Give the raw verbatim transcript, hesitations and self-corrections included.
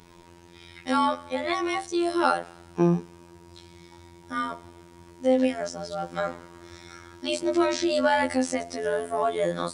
Ja, är det med eftergehör? Mm. Ja, det menas alltså att man lyssnar på en skiva eller kassetter eller radio eller något.